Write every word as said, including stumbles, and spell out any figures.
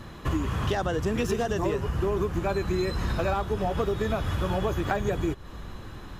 क्या बात है, जिंदगी सिखा देती है, दौड़ धूप सिखा देती है। अगर आपको मोहब्बत होती है ना तो मोहब्बत सिखाई नहीं जाती।